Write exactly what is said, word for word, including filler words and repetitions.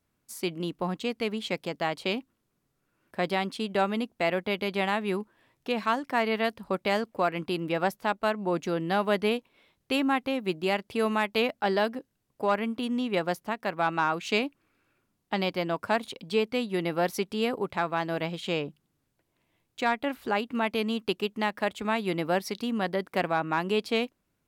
Sydney પહોંચે તેવી શક્યતા છે. ખજાનચી ડોમિનિક પેરોટેટે જણાવ્યું કે હાલ કાર્યરત હોટેલ ક્વોરન્ટીન વ્યવસ્થા પર બોજો ન વધે તે માટે વિદ્યાર્થીઓ માટે અલગ ક્વોરન્ટીનની વ્યવસ્થા કરવામાં આવશે અને તેનો ખર્ચ જે તે યુનિવર્સિટીએ ઉઠાવવાનો રહેશે. ચાર્ટર ફ્લાઇટ માટેની ટિકિટના ખર્ચમાં યુનિવર્સિટી મદદ કરવા માંગે છે